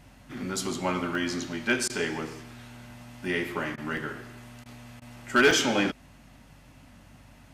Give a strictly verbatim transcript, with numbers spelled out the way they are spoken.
And this was one of the reasons we did stay with the A-frame rigger. Traditionally,